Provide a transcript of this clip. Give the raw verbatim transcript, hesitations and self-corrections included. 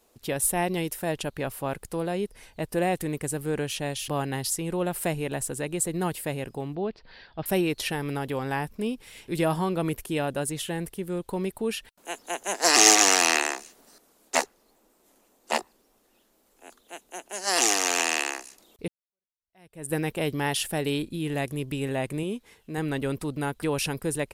a szárnyait, felcsapja a farktollait, ettől eltűnik ez a vöröses, barnás szín róla, fehér lesz az egész, egy nagy fehér gombóc, a fejét sem nagyon látni. Ugye a hang, amit kiad, az is rendkívül komikus. Elkezdenek egymás felé illegni, billegni, nem nagyon tudnak gyorsan közlekedni.